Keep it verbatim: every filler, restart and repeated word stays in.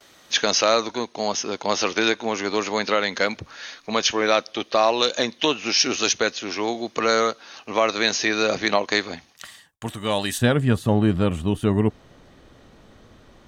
descansado, com a, com a certeza que os jogadores vão entrar em campo com uma disponibilidade total em todos os seus aspectos do jogo para levar de vencida a final que aí vem. Portugal e Sérvia são líderes do seu grupo.